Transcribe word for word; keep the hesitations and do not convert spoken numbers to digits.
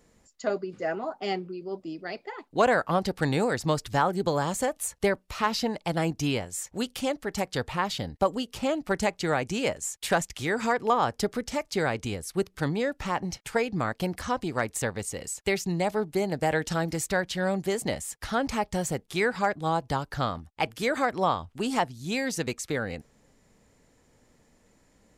Toby Demmel, and we will be right back. What are entrepreneurs' most valuable assets? Their passion and ideas. We can't protect your passion, but we can protect your ideas. Trust Gearhart Law to protect your ideas with premier patent, trademark, and copyright services. There's never been a better time to start your own business. Contact us at gearhart law dot com. At Gearhart Law, we have years of experience.